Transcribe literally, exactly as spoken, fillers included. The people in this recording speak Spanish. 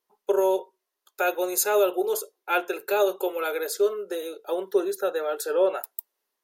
protagonizado algunos altercados como la agresión de, a un turista de Barcelona.